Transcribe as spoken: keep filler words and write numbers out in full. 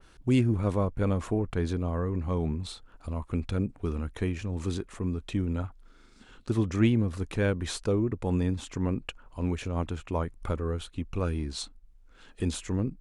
We who have our pianofortes in our own homes and are content with an occasional visit from the tuner, little dream of the care bestowed upon the instrument on which an artist like Paderewski plays. Instrument